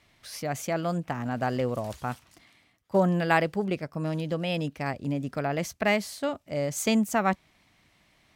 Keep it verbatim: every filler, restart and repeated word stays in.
Russia si allontana dall'Europa, con la Repubblica come ogni domenica in edicola all'Espresso, eh, senza vaccini.